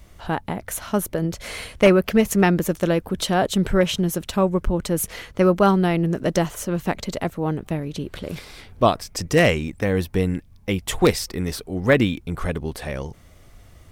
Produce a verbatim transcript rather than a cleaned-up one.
her ex-husband. They were committee members of the local church, and parishioners have told reporters they were well known and that the deaths have affected everyone very deeply. But today there has been a twist in this already incredible tale.